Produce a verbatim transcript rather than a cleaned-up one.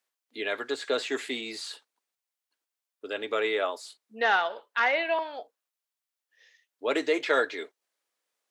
You never discuss your fees with anybody else. No, I don't. What did they charge you?